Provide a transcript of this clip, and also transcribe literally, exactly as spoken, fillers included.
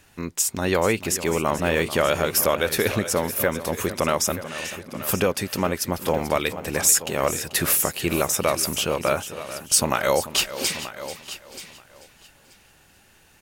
när jag gick i skolan, när jag gick jag i högstadiet, liksom femton sjutton år sedan. För då tyckte man liksom att de var lite läskiga och lite tuffa killar sådär som körde såna åk.